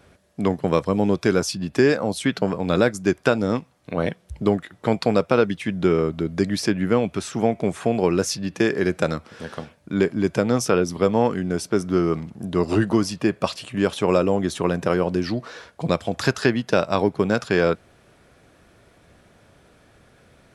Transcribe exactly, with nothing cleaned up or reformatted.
Donc on va vraiment noter l'acidité. Ensuite, on, on a l'axe des tanins. Ouais. Donc quand on n'a pas l'habitude de, de déguster du vin, on peut souvent confondre l'acidité et les tanins. D'accord. Les, les tanins, ça laisse vraiment une espèce de, de rugosité particulière sur la langue et sur l'intérieur des joues qu'on apprend très très vite à, à reconnaître et à